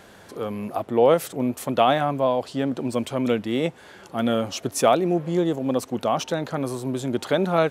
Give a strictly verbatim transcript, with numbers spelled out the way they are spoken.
ähm, abläuft. Und von daher haben wir auch hier mit unserem Terminal D eine Spezialimmobilie, wo man das gut darstellen kann. Das ist ein bisschen getrennt halt